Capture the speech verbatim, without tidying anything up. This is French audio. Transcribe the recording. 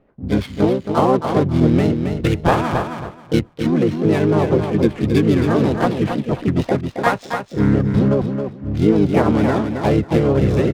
de fonds, entre guillemets, départ. Et tous les signalements reçus depuis deux mille vingt n'ont pas suffi pour qu'Ubisoft fasse le boulot. Guillaume Carmona a été terrorisé